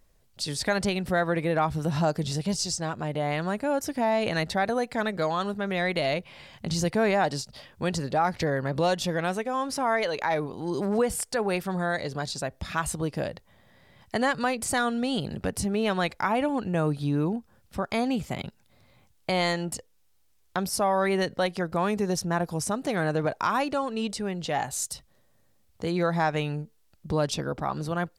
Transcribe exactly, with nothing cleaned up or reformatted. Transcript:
she was kind of taking forever to get it off of the hook. And she's like, it's just not my day. I'm like, oh, it's okay. And I tried to like kind of go on with my merry day. And she's like, oh yeah, I just went to the doctor and my blood sugar. And I was like, oh, I'm sorry. Like I whisked away from her as much as I possibly could. And that might sound mean, but to me, I'm like, I don't know you for anything. And I'm sorry that like you're going through this medical something or another, but I don't need to ingest that you're having blood sugar problems when I